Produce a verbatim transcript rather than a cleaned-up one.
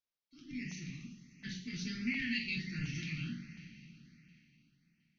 Tot i això, especialment en aquesta zona,